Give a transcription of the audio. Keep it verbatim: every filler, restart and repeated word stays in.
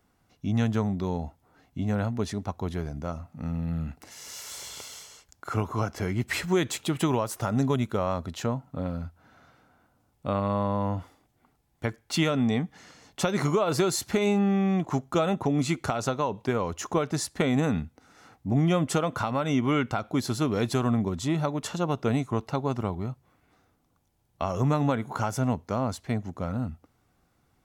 이 년 정도, 이 년에 한 번씩은 바꿔줘야 된다. 음, 그럴 것 같아요. 이게 피부에 직접적으로 와서 닿는 거니까, 그쵸? 예. 어, 백지현님. 차디 그거 아세요? 스페인 국가는 공식 가사가 없대요. 축구할 때 스페인은 묵념처럼 가만히 입을 닫고 있어서 왜 저러는 거지? 하고 찾아봤더니 그렇다고 하더라고요. 아, 음악만 있고 가사는 없다. 스페인 국가는.